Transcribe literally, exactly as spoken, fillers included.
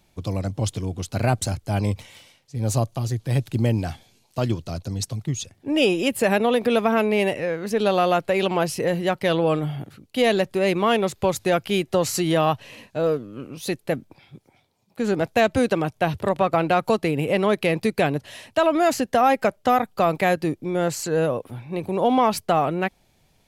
kun tuollainen postiluukusta räpsähtää, niin siinä saattaa sitten hetki mennä tajuta, että mistä on kyse. Niin, itsehän olin kyllä vähän niin sillä lailla, että ilmaisjakelu on kielletty, ei mainospostia, kiitos, ja äh, sitten kysymättä ja pyytämättä propagandaa kotiin, niin en oikein tykännyt. Täällä on myös sitten aika tarkkaan käyty myös äh, niin kuin omasta näkökulmasta